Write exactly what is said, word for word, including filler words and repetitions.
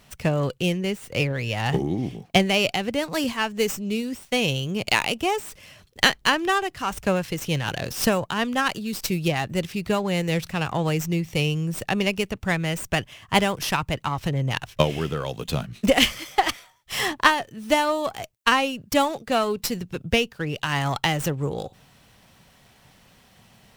in this area. Ooh. And they evidently have this new thing. I guess I, I'm not a Costco aficionado, so I'm not used to yet that if you go in, there's kind of always new things. I mean, I get the premise, but I don't shop it often enough. Oh, we're there all the time. uh, though I don't go to the bakery aisle as a rule.